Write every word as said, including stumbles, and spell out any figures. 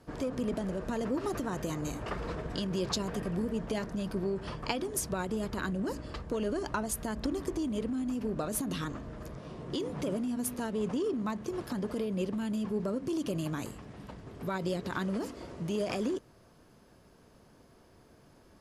තේ පිළිබඳව පළ වූ මතවාදයන්ය. ඉන්දිය ජාතික භූවිද්‍යාඥයෙකු වූ ඇඩම්ස් වාඩියාට අනුව පොළව අවස්ථා තුනකදී නිර්මාණය වූ බව සඳහන්. ඉන් තෙවැනි අවස්ථාවේදී මධ්‍යම කඳුකරේ නිර්මාණය වූ බව පිළිගැනීමයි. වාඩියාට අනුව දිය ඇලි